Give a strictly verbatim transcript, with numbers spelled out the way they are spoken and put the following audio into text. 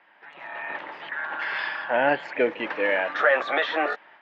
Let's go kick their ass. Transmissions.